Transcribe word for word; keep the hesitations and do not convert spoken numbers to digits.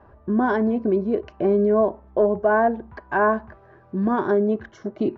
ma anyik mi yik enyo obal k'ak ma anyik chuki